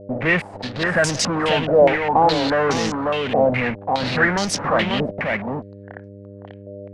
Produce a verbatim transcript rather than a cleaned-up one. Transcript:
This seventeen-year-old girl unloaded on him, three months pregnant, pregnant.